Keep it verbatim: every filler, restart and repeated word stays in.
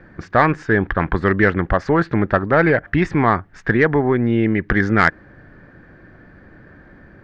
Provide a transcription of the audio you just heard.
инстанциям, там, по зарубежным посольствам и так далее, письма с требованиями признать